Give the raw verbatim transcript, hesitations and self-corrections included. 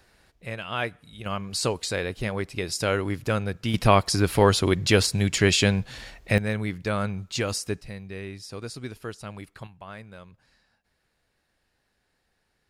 And I, you know, I'm so excited. I can't wait to get it started. We've done the detoxes before, so with just nutrition, and then we've done just the ten days. So this will be the first time we've combined them.